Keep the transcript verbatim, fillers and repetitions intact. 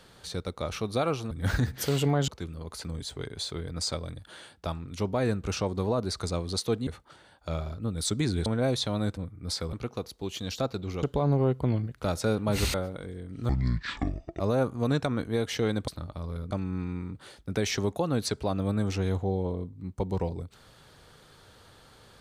Я така, що от зараз ж це вже майже активно вакцинують своє, своє населення. Там Джо Байден прийшов до влади і сказав, за сто днів, е, ну не собі, звісно, помиляюся, вони ну, населення. Наприклад, Сполучені Штати дуже... Це планова економіка. Так, це майже... Ну, але вони там, якщо і не пасно, але там не те, що виконують ці плани, вони вже його побороли.